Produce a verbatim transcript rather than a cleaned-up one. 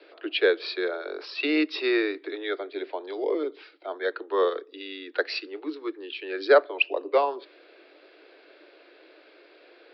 включает все сети, у нее там телефон не ловит, там якобы и такси не вызвать, ничего нельзя, потому что локдаун.